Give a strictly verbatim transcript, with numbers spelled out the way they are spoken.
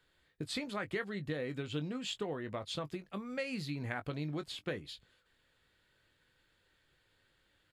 It seems like every day there's a new story about something amazing happening with space.